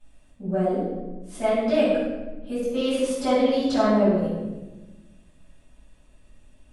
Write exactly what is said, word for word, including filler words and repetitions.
Well, said Dick, his face steadily turned away.